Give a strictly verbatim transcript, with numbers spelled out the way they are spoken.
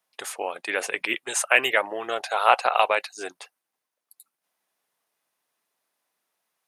vor, die das Ergebnis einiger Monate harter Arbeit sind.